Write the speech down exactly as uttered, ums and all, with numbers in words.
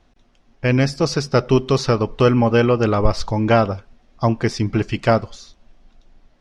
En estos estatutos se adoptó el modelo de la Vascongada, aunque simplificados.